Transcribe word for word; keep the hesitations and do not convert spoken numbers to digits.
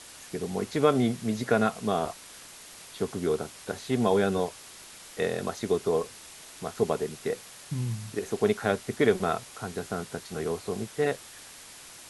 ですけども、一番み身近な、まあ、職業だったし、まあ、親の、えーまあ、仕事を、まあ、そばで見て、うん、でそこに通ってくる、まあ、患者さんたちの様子を見て、